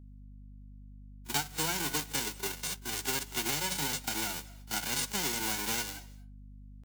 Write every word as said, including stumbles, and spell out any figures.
Va actuar en vuit pel·lícules, les dues primeres en espanyol, la resta en llengua anglesa.